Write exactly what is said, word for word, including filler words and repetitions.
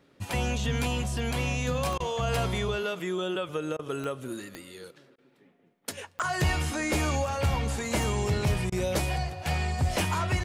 Things you mean to me, oh, I love you, I love you, I love, I love, I love Olivia. I live for you, I long for you, Olivia.